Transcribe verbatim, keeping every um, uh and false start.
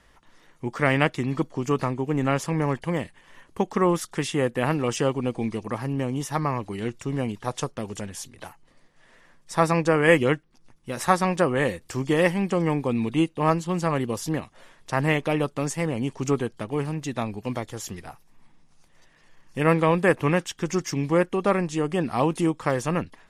우크라이나 긴급구조당국은 이날 성명을 통해 포크로우스크시에 대한 러시아군의 공격으로 한 명이 사망하고 열두 명이 다쳤다고 전했습니다. 사상자 외에, 열, 사상자 외에 두 개의 행정용 건물이 또한 손상을 입었으며 잔해에 깔렸던 세 명이 구조됐다고 현지 당국은 밝혔습니다. 이런 가운데 도네츠크주 중부의 또 다른 지역인 아우디우카에서는